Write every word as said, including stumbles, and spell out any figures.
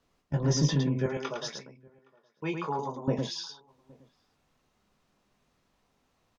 And listen to me very closely. We call them lifts.